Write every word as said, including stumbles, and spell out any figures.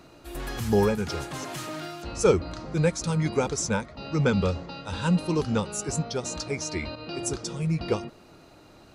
and more energized. So, the next time you grab a snack, remember, a handful of nuts isn't just tasty, it's a tiny gut